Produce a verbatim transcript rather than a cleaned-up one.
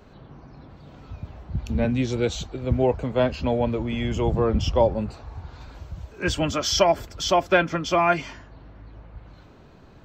And then these are this the more conventional one that we use over in Scotland. This one's a soft soft entrance eye.